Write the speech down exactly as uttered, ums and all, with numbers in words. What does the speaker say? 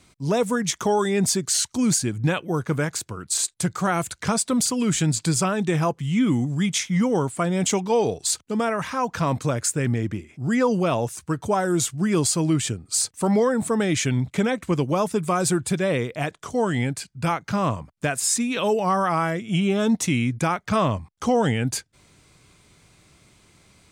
Leverage Corient's exclusive network of experts to craft custom solutions designed to help you reach your financial goals, no matter how complex they may be. Real wealth requires real solutions. For more information, connect with a wealth advisor today at corient dot com. That's C O R I E N T dot com. Corient.